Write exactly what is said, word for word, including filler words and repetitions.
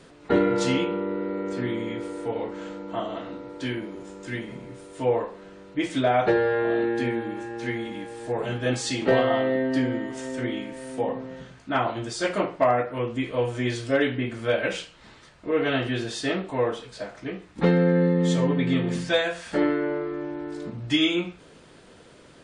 G, three, four, one, two, three, four, B flat, one, two, three, four, and then C, one, two, three, four. Now in the second part of, the, of this very big verse, we're gonna use the same chords exactly. So we begin with F, D,